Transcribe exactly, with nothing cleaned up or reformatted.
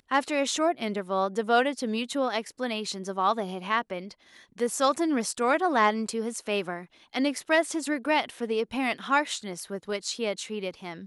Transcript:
After a short interval devoted to mutual explanations of all that had happened, the Sultan restored Aladdin to his favor and expressed his regret for the apparent harshness with which he had treated him.